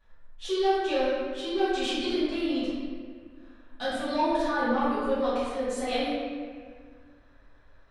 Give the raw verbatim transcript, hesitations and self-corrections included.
She loved you. She loved you. She did indeed. And for a long time, Margaret could not kiss her and say any...